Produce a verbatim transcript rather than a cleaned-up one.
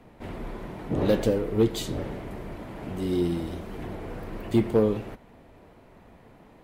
letter reach the people